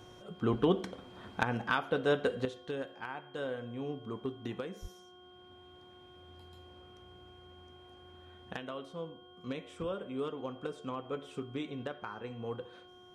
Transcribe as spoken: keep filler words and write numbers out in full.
Bluetooth, and after that just add a new Bluetooth device, and also make sure your OnePlus Nord Buds should be in the pairing mode.